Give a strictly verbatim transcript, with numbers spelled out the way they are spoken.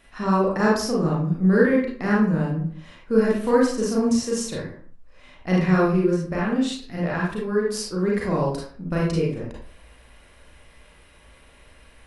how Absalom murdered Amnon, who had forced his own sister, and how he was banished and afterwards recalled by David.